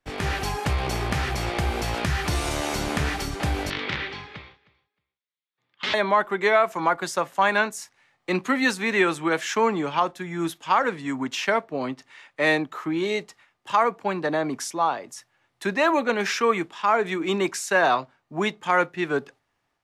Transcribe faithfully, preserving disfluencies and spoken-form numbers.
Hi, I'm Mark Reguera from Microsoft Finance. In previous videos, we have shown you how to use PowerView with SharePoint and create PowerPoint dynamic slides. Today, we're going to show you PowerView in Excel with Power Pivot.